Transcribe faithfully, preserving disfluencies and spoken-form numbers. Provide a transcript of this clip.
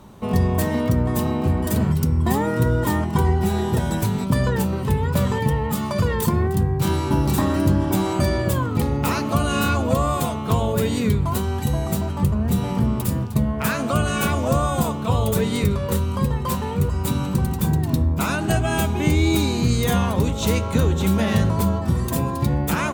Gucci man.